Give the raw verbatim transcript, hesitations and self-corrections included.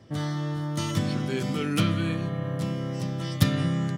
Je vais me lever